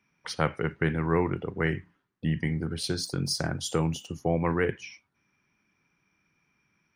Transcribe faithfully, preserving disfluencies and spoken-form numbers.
rocks have been eroded away, leaving the resistant sandstones to form a ridge.